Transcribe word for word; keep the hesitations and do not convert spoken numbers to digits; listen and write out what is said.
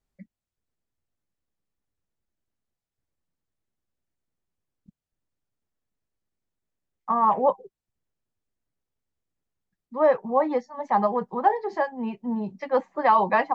啊，我对我也是这么想的。我我当时就想你你这个私聊，我刚想